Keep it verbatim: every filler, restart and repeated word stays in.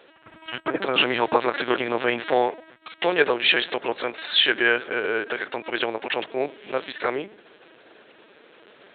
Panie trenerze, Michał Pawlak, Tygodnik Nowe Info. Kto nie dał dzisiaj sto procent z siebie, tak jak pan powiedział na początku, nazwiskami?